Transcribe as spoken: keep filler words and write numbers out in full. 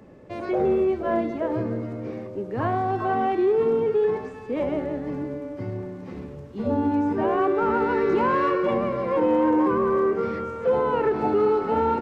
Говорили все, и сама я верила сердцу во